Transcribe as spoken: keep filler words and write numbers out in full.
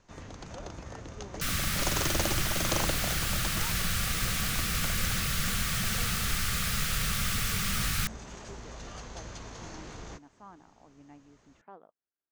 In Asana, or you're not using Trello.